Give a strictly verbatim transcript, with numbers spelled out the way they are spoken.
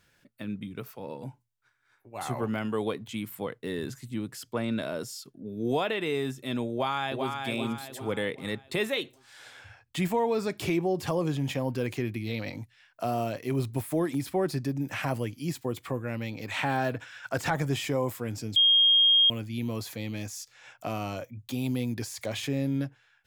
and beautiful wow. to remember what G four is. Could you explain to us what it is and why, why was Games why, Twitter why, in a tizzy? G four was a cable television channel dedicated to gaming. Uh, it was before esports. It didn't have like esports programming. It had Attack of the Show, for instance, one of the most famous uh, gaming discussion